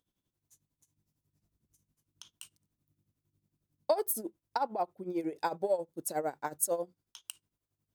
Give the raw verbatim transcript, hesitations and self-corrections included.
Otu agbakwunyere abụọ pụtara atọ.